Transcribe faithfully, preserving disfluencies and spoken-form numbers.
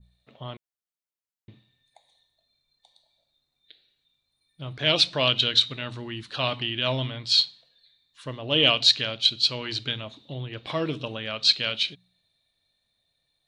on now, past projects, whenever we've copied elements from a layout sketch, it's always been a, only a part of the layout sketch.